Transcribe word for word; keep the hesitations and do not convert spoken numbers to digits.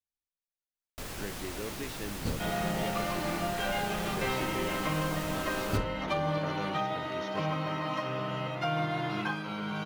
Regidor de Centro.